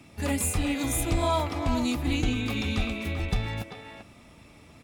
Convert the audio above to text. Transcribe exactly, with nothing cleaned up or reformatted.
красивым словом не плени.